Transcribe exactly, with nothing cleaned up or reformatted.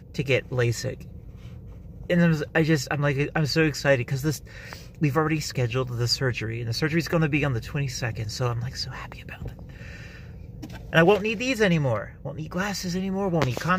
to get LASIK. And I, was, I just, I'm like, I'm so excited because this, we've already scheduled the surgery, and the surgery is going to be on the twenty-second, so I'm like so happy about it. And I won't need these anymore. Won't need glasses anymore, won't need contacts.